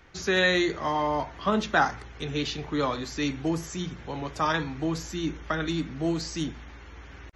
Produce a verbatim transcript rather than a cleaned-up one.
say uh, hunchback in Haitian Creole. You say Bossi one more time. Bossi. Finally, Bossi.